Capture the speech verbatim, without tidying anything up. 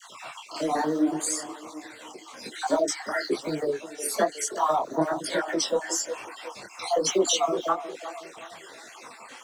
And those sex start warm temperatures, temperature